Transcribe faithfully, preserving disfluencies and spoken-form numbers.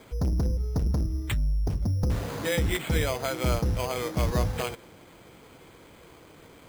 Yeah, usually I'll have a, I'll have a, a rough time.